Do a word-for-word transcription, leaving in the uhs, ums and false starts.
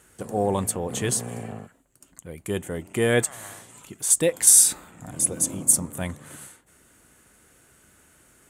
They're all on torches. Very good, very good. Keep the sticks. Right, so let's eat something.